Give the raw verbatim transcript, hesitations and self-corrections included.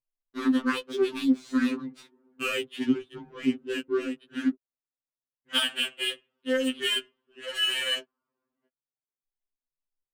or the right to remain silent. I choose to waive that right.